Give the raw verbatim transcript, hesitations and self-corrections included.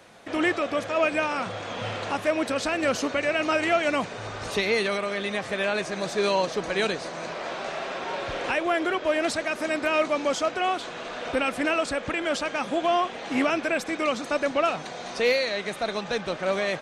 Tulito, tú estabas ya hace muchos años superior al Madrid hoy, ¿o no? Sí, yo creo que en líneas generales hemos sido superiores. Hay buen grupo, yo no sé qué hace el entrenador con vosotros, pero al final los exprime, os saca jugo y van tres títulos esta temporada. Sí, hay que estar contentos, creo que